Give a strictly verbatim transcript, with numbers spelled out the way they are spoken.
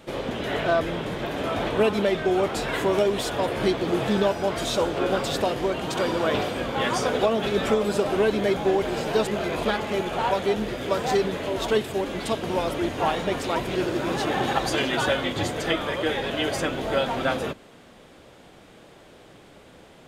um, ready-made board for those of people who do not want to solder or want to start working straight away. Yes. One of the improvements of the ready-made board is it doesn't need a flat cable to plug in, it plugs in straight forward on top of the Raspberry Pi. It makes life a little bit easier. Absolutely, so you just take the, the new assembled girdle without it.